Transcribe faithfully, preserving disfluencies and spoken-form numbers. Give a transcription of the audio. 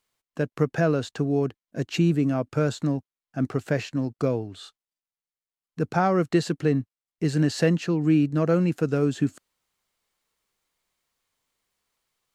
that propel us toward achieving our personal and professional goals. The Power of Discipline is an essential read not only for those who